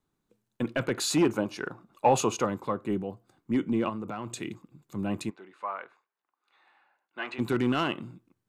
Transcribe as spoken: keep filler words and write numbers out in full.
An epic sea adventure, also starring Clark Gable, Mutiny on the Bounty from nineteen thirty-five. nineteen thirty-nine,